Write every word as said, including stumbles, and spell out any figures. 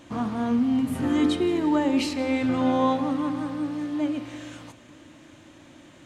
此去为谁落泪？